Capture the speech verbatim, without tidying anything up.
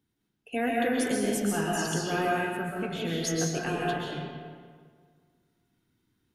Characters in this class derive from pictures of the allergen.